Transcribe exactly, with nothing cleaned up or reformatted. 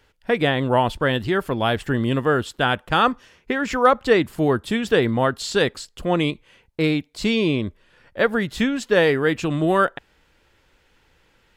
Hey gang, Ross Brand here for Livestream Universe dot com. Here's your update for Tuesday, March sixth, twenty eighteen. Every Tuesday, Rachel Moore